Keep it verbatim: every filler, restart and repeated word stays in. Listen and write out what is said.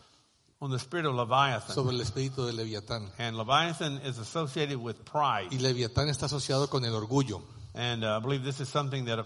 On the spirit of Leviathan. Sobre el espíritu de Leviatán. And Leviathan is associated with pride. Y Leviatán está asociado con el orgullo. And uh, I believe this is something that